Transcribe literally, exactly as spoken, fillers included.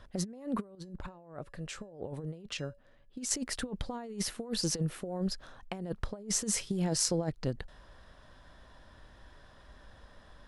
As man grows in power of control over nature, he seeks to apply these forces in forms and at places he has selected.